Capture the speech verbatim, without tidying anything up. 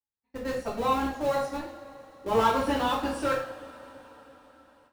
To this of law enforcement, while I was in office,